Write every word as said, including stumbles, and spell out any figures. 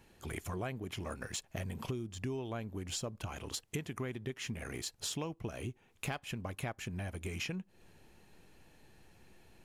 for language learners and includes dual language subtitles, integrated dictionaries, slow play, caption by caption navigation,